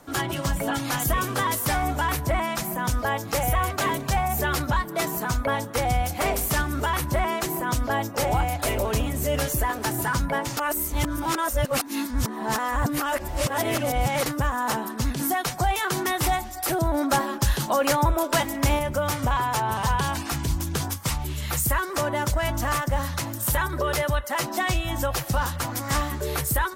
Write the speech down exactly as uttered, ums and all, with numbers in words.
Somebody was somebody. Somebody, somebody, somebody, somebody, somebody. Hey, somebody, somebody. Olinzi lusanga somebody. Simuno sego. Ah, makari lemba. Sequoia meze tumba. Oliomu gwene gomba. Somebody kwetaga. Somebody watacha izofa.